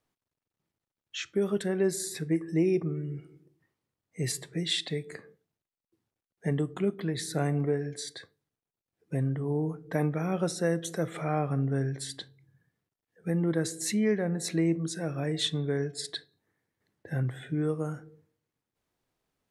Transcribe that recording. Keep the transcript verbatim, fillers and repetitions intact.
Spirituelles Leben ist wichtig, wenn du glücklich sein willst, wenn du dein wahres Selbst erfahren willst, wenn du das Ziel deines Lebens erreichen willst, dann führe